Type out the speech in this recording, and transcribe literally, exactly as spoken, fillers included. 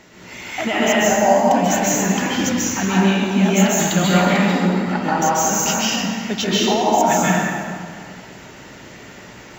And as all things, I mean, yes, don't know about this, but you also